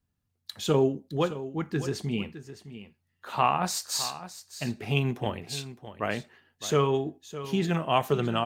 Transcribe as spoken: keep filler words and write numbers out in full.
So what so what does what, this mean? What does this mean? Costs, Costs and pain points, and pain points right? right? So so he's going to offer them an